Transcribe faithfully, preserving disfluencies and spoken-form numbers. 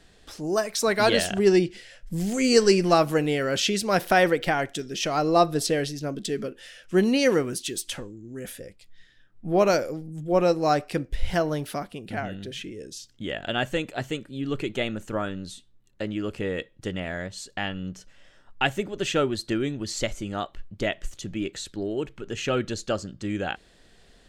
complex. Like, I yeah. just really, really love Rhaenyra. She's my favorite character of the show. I love Viserys' number two, but Rhaenyra was just terrific. What a what a like compelling fucking character mm-hmm. she is. Yeah, and I think I think you look at Game of Thrones and you look at Daenerys, and I think what the show was doing was setting up depth to be explored, but the show just doesn't do that.